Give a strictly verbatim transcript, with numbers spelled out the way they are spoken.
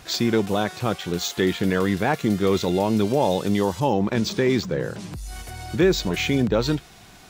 Cedo Black touchless stationary vacuum goes along the wall in your home and stays there. This machine doesn't